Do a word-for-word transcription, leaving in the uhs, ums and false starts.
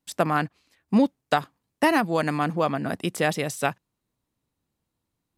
ostamaan. Mutta tänä vuonna mä oon huomannut, että itse asiassa